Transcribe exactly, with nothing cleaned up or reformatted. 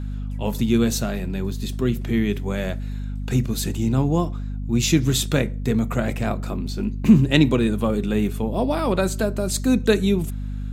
of the U S A, and there was this brief period where people said, you know what, we should respect democratic outcomes, and anybody that voted Leave thought, oh wow, that's that, that's good that you've